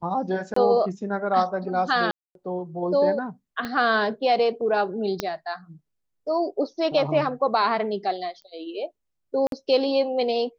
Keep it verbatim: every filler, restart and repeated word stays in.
हाँ, जैसे वो तो किसी ने अगर आधा गिलास ले हाँ, तो बोलते हैं तो ना। हाँ कि अरे पूरा मिल जाता हम। तो उससे हाँ कैसे हाँ। हमको बाहर निकलना चाहिए, तो उसके लिए मैंने एक